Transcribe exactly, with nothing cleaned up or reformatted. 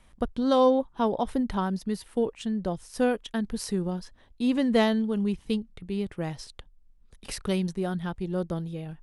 But lo, how oftentimes misfortune doth search and pursue us, even then when we think to be at rest, exclaims the unhappy Laudonnière.